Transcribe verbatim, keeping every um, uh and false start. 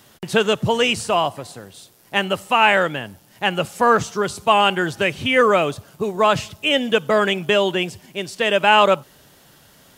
To the police officers and the firemen and the first responders, the heroes who rushed into burning buildings instead of out of